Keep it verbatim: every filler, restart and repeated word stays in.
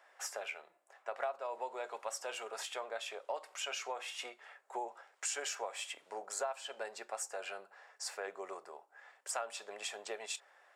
pasterzem. Ta prawda o Bogu jako pasterzu rozciąga się od przeszłości ku przyszłości. Bóg zawsze będzie pasterzem swojego ludu. Psalm siedemdziesiąt dziewięć